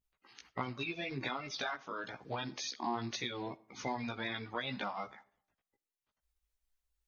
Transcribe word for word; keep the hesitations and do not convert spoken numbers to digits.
On leaving, Gun Stafford went on to form the band Rain Dog.